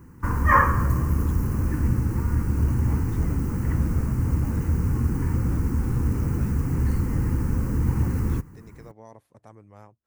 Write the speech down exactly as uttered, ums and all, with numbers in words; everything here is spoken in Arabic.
الدنيا كده بعرف اتعامل معاهم.